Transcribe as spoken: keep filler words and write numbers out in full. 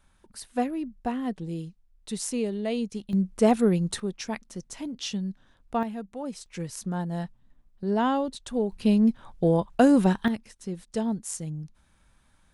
Looks very badly to see a lady endeavouring to attract attention by her boisterous manner, loud talking, or overactive dancing.